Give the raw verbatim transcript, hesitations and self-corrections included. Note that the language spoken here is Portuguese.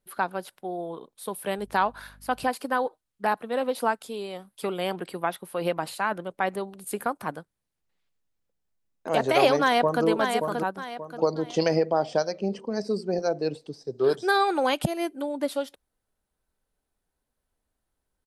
ficava, tipo, sofrendo e tal. Só que acho que da, da primeira vez lá que, que eu lembro que o Vasco foi rebaixado, meu pai deu uma desencantada. E Não, até eu, na geralmente época, dei uma quando, quando, desencantada. quando o time é rebaixado é que a gente conhece os verdadeiros torcedores. Não, não é que ele não deixou de